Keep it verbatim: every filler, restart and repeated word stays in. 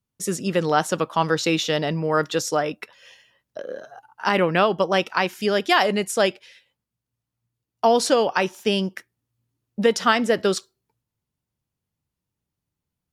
this is even less of a conversation and more of just like, uh, I don't know, but like, I feel like, yeah. And it's like, also, I think the times that those